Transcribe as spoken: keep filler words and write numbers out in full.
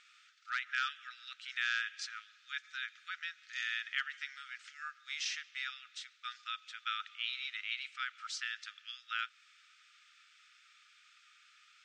Right now we're looking at, uh, with the equipment and everything moving forward, we should be able to bump up to about eighty to eighty-five percent of all lab